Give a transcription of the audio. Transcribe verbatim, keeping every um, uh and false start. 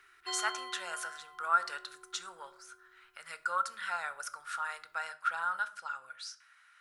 Her satin dress was embroidered with jewels, and her golden hair was confined by a crown of flowers.